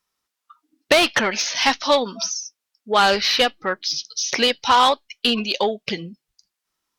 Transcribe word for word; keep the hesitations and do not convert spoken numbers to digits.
Bakers have homes, while shepherds sleep out in the open.